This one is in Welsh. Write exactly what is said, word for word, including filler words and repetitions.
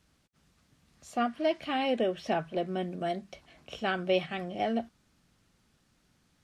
Safle Caer yw safle mynwent Llanfihangel